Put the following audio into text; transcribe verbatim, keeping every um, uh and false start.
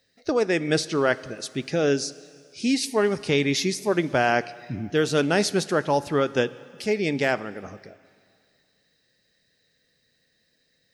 The way they misdirect this, because he's flirting with Katie, she's flirting back. Mm-hmm. There's a nice misdirect all through it that Katie and Gavin are going to hook up.